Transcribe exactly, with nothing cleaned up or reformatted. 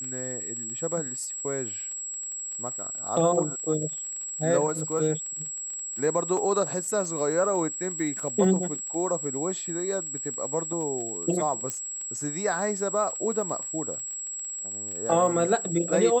اللي شبه السكواج، سمعت اه عارفه السكواش، اللي هو عارف سكواش، السكواش. اللي هي برضو اوضه تحسها صغيره واتنين بيخبطوا في مم. الكوره في الوش، ديت بتبقى برضو صعب، بس بس دي عايزه بقى اوضه مقفوله، يعني اه ما يعني لا بيبقى ليه زي